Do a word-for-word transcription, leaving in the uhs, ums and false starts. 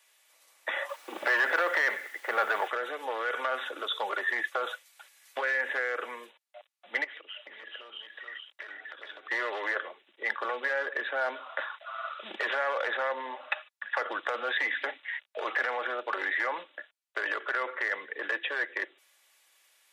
Yo creo que, que en las democracias modernas los congresistas pueden ser ministros, ministros, ministros del respectivo gobierno. En Colombia esa, esa, esa facultad no existe, hoy tenemos esa prohibición, pero yo creo que el hecho de que